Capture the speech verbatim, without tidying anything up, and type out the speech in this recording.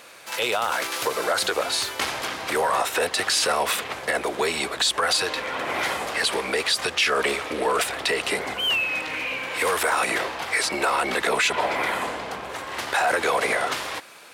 A I for the rest of us. Your authentic self and the way you express it is what makes the journey worth taking. Your value is non-negotiable. Patagonia.